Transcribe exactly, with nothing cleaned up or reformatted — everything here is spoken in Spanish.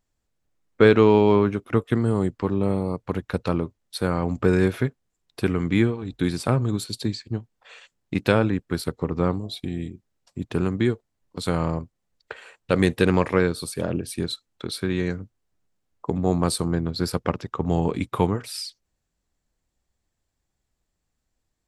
pero yo creo que me voy por la, por el catálogo, o sea, un P D F, te lo envío y tú dices, ah, me gusta este diseño y tal, y pues acordamos y, y te lo envío. O sea, también tenemos redes sociales y eso, entonces sería como más o menos esa parte como e-commerce.